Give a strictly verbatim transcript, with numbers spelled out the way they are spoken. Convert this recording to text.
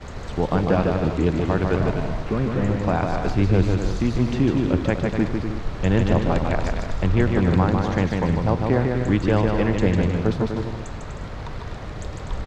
This will undoubtedly be a part of a joint grand class as he hosts Season two of Technically an Intel podcast, and hear from the minds transforming healthcare, retail, entertainment, personal